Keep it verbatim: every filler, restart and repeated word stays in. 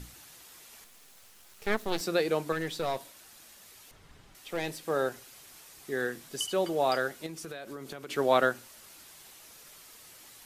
Carefully so that you don't burn yourself. Transfer your distilled water into that room temperature water.